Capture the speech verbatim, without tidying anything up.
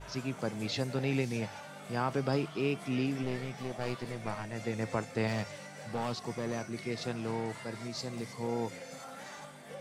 किसी की परमिशन तो नहीं लेनी है। यहाँ पे भाई एक लीव लेने के लिए भाई इतने बहाने देने पड़ते हैं। बॉस को पहले एप्लीकेशन लो, परमिशन लिखो,